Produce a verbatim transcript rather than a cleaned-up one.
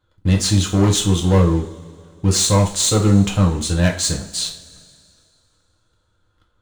Nancy's voice was low, with soft southern tones and accents.